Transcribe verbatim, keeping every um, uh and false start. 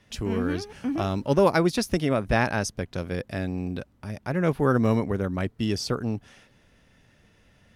tours. Mm-hmm, mm-hmm. Um, although I was just thinking about that aspect of it, and I, I don't know if we're at a moment where there might be a certain